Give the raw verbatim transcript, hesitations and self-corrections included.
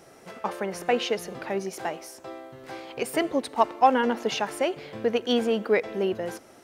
offering a spacious and cosy space. It's simple to pop on and off the chassis with the easy grip levers.